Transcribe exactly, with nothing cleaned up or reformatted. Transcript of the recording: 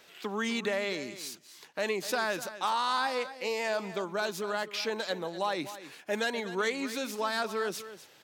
three days. And he says, I am the resurrection and the life. And then he raises Lazarus